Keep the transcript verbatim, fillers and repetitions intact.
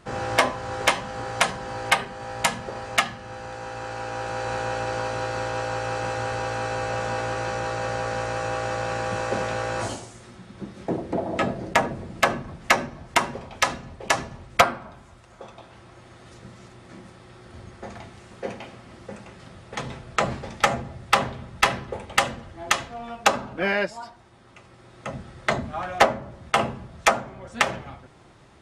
Best.